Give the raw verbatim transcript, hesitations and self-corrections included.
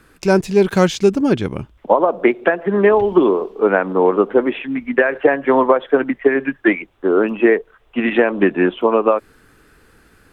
Beklentileri karşıladı mı acaba? Valla beklentinin ne olduğu önemli orada. Tabii şimdi giderken Cumhurbaşkanı bir tereddütle gitti. Önce gideceğim dedi. Sonra da